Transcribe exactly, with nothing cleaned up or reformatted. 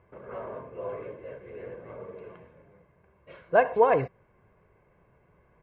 Likewise,